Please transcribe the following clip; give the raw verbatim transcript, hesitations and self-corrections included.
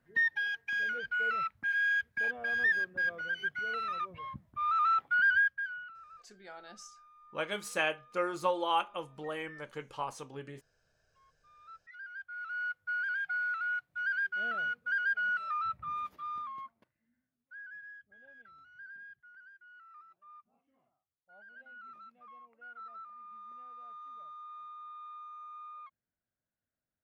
Demek seni, seni aramak zorunda kaldım. Kusura bakma baba. To be honest. Like I've said, there's a lot of blame that could possibly be.